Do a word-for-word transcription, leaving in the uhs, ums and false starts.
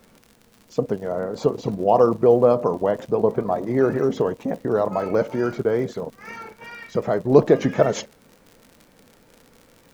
something, uh, so, some water buildup or wax buildup in my ear here, so I can't hear out of my left ear today. So, so if I've looked at you kind of